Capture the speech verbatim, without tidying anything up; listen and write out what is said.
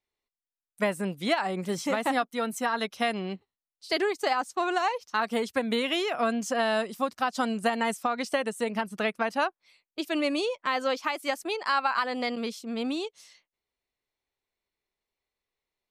Wer sind wir eigentlich? Ich weiß nicht, ob die uns hier alle kennen. Stell du dich zuerst vor vielleicht. Okay, ich bin Meri und äh, ich wurde gerade schon sehr nice vorgestellt, deswegen kannst du direkt weiter. Ich bin Mimi, also ich heiße Jasmin, aber alle nennen mich Mimi.